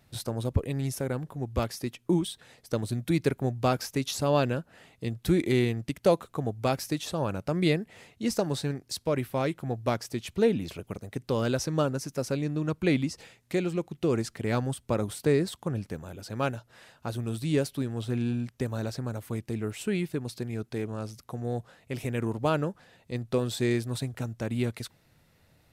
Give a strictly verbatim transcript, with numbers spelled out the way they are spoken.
Estamos en Instagram como BackstageUs, estamos en Twitter como BackstageSavannah, en, en TikTok como BackstageSavannah también, y estamos en Spotify como Backstage Playlist. Recuerden que todas las semanas está saliendo una playlist que los locutores creamos para ustedes con el tema de la semana. Hace unos días tuvimos el tema de la semana fue Taylor Swift, hemos tenido temas como el género urbano, entonces nos encantaría que